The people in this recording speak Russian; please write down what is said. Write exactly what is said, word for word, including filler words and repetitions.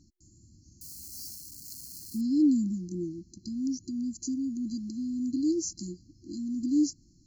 Я не люблю, потому что у меня второй будет два английских и английский